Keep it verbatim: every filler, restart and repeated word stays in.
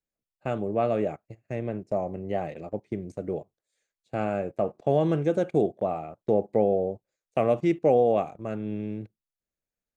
ถ้าสมมุติว่าเราอยากให้ให้มันจอมันใหญ่แล้วก็พิมพ์สะดวกใช่แต่เพราะว่ามันก็จะถูกกว่าตัว Pro สำหรับพี่ Pro อะมัน